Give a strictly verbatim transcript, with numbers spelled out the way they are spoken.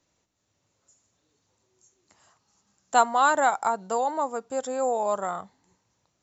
тамара адамова приора